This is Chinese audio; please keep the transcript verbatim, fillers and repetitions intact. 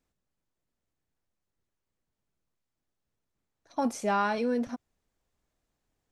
好奇啊，因为他